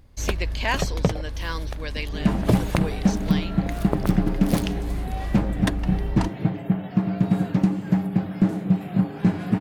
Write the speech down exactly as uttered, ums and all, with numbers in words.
See the castles in the towns where they live, the boy explained.